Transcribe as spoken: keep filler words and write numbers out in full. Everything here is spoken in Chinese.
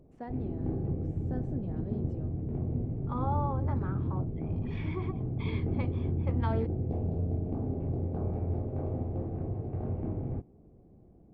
三年、三四年了已经。哦，那蛮好的哎，老爷。